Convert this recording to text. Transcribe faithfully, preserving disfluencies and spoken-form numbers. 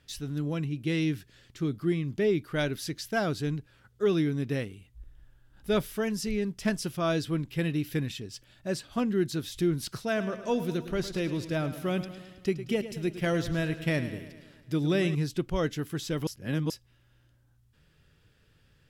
than the one he gave to a Green Bay crowd of six thousand earlier in the day. The frenzy intensifies when Kennedy finishes, as hundreds of students clamber over the press tables down front to get to the charismatic candidate, delaying his departure for several minutes.